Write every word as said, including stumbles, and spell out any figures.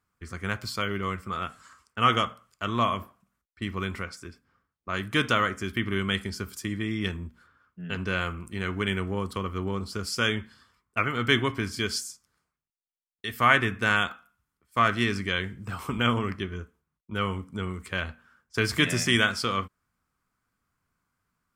it's like an episode or anything like that. And I got a lot of people interested, like good directors, people who are making stuff for T V and mm. and um, you know, winning awards all over the world and stuff. So I think my big whoop is just, if I did that five years ago, no, no one would give it, no one, no one would care. So it's good yeah. to see that sort of